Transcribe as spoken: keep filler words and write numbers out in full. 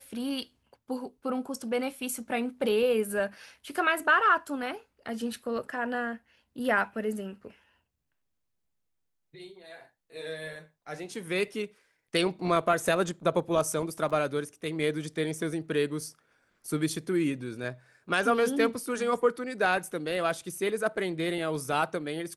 free por, por um custo-benefício para a empresa. Fica mais barato, né? A gente colocar na I A, por exemplo. Sim, é, é, a gente vê que tem uma parcela de, da população dos trabalhadores que tem medo de terem seus empregos substituídos, né? Mas, ao mesmo tempo, surgem oportunidades também. Eu acho que se eles aprenderem a usar também, eles